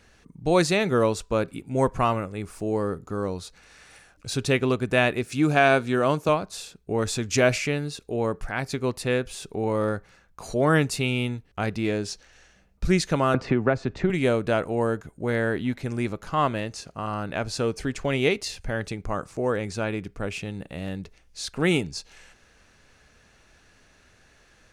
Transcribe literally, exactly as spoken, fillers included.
boys and girls, but more prominently for girls. So take a look at that. If you have your own thoughts or suggestions or practical tips or quarantine ideas, please come on to restitudio dot org where you can leave a comment on episode three twenty-eight, Parenting Part four, Anxiety, Depression, and Screens.